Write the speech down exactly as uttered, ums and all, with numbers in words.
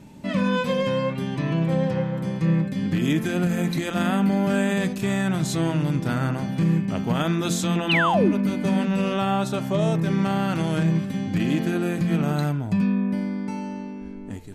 Ditele che l'amo e che non sono lontano, ma quando sono morto con la sua foto in mano, e ditele che l'amo